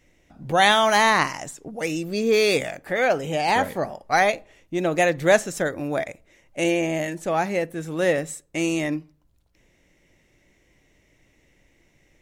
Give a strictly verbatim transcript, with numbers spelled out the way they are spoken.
brown eyes, wavy hair, curly hair, afro, right? right? You know, got to dress a certain way. And so I had this list, and